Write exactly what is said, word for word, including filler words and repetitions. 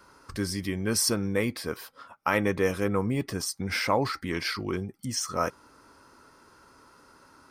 besuchte sie die Nissan Nativ, eine der renommiertesten Schauspielschulen Israels.